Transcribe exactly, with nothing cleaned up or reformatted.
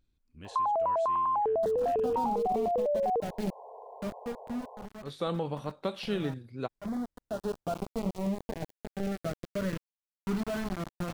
Missus Darcy had no enemy. بس انا ما بخططش لل